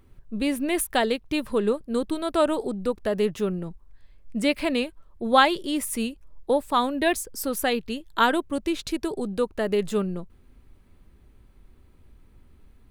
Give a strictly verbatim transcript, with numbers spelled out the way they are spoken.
Business collective হল নতুনতর উদ্যোক্তাদের জন্য, যেখানে ওয়াইইসি ও ফাউন্ডার্স সোসাইটি আরও প্রতিষ্ঠিত উদ্যোক্তাদের জন্য।